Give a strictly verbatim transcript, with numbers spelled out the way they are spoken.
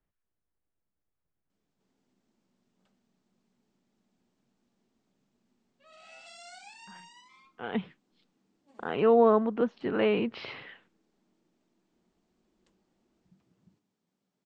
Ai, ai, eu amo doce de leite.